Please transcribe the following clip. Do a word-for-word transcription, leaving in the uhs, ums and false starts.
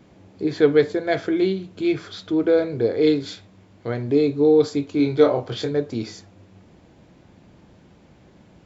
it will give student the edge when they go seeking job opportunities